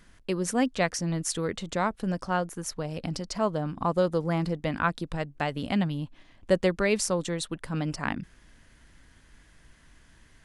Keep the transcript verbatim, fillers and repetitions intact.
It was like Jackson and Stuart to drop from the clouds this way and to tell them, although the land had been occupied by the enemy, that their brave soldiers would come in time.